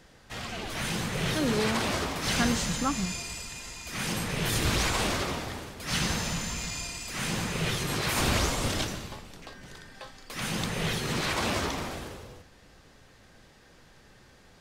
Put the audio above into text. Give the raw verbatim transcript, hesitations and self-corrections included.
Hallo. Kann ich nicht machen.